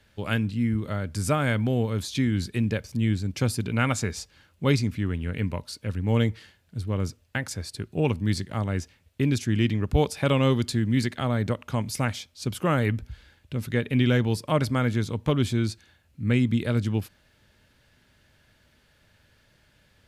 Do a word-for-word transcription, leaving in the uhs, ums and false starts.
and you uh, desire more of Stu's in-depth news and trusted analysis waiting for you in your inbox every morning, as well as access to all of Music Ally's industry-leading reports, head on over to musically.com slash subscribe. Don't forget, indie labels, artist managers, or publishers may be eligible for